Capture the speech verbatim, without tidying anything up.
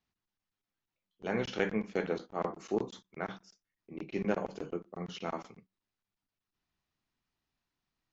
Lange Strecken fährt das Paar bevorzugt nachts, wenn die Kinder auf der Rückbank schlafen.